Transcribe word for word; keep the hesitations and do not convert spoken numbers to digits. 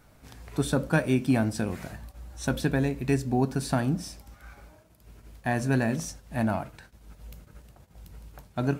तो सबका एक ही आंसर होता है। सबसे पहले it is both science as well as an art. अगर